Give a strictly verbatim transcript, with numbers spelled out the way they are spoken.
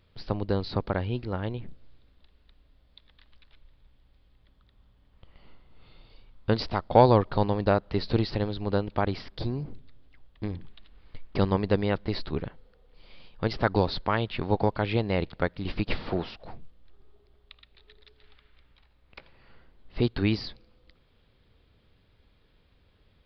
está mudando só para Ringline. Antes está Color, que é o nome da textura, estaremos mudando para Skin, hum, que é o nome da minha textura. Onde está Gloss Paint, eu vou colocar Generic, para que ele fique fosco. Feito isso,